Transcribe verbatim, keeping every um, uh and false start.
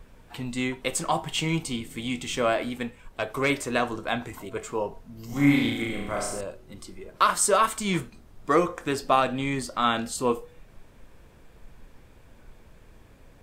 can do. It's an opportunity for you to show a, even a greater level of empathy, which will really, really impress the interviewer. So after you've broke this bad news and sort of